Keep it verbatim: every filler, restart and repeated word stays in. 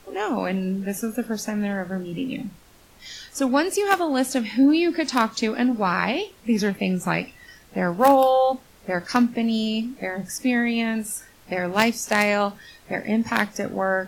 No, and this is the first time they're ever meeting you. So once you have a list of who you could talk to and why, these are things like their role, their company, their experience, their lifestyle, their impact at work,